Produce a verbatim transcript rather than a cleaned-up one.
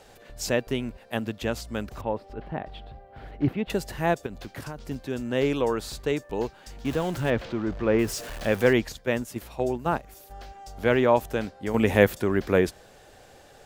setting and adjustment costs attached. If you just happen to cut into a nail or a staple, you don't have to replace a very expensive whole knife. Very often you only have to replace